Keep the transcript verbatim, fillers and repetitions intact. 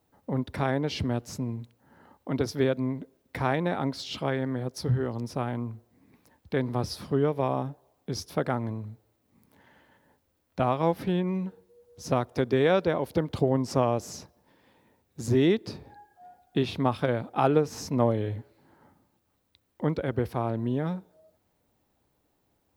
und keine Schmerzen, und es werden keine Angstschreie mehr zu hören sein, denn was früher war, ist vergangen. Daraufhin sagte der, der auf dem Thron saß: Seht, ich mache alles neu. Und er befahl mir: